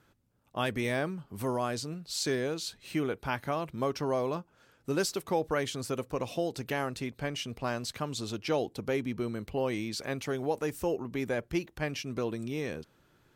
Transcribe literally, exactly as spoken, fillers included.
I B M, Verizon, Sears, Hewlett-Packard, Motorola. The list of corporations that have put a halt to guaranteed pension plans comes as a jolt to baby boom employees entering what they thought would be their peak pension-building years.